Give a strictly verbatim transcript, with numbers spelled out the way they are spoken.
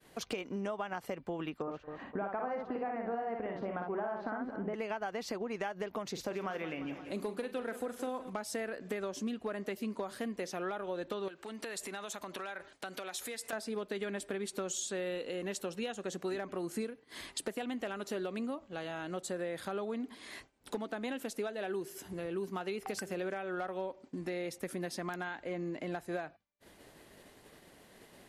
que no van a hacer públicos. Lo acaba de explicar en rueda de prensa Inmaculada Sanz, delegada de Seguridad del consistorio madrileño. En concreto, el refuerzo va a ser de dos mil cuarenta y cinco agentes a lo largo de todo el puente, destinados a controlar tanto las fiestas y botellones previstos eh, en estos días o que se pudieran producir, especialmente la noche del domingo, la noche de Halloween, como también el Festival de la Luz, de Luz Madrid, que se celebra a lo largo de este fin de semana en, en la ciudad.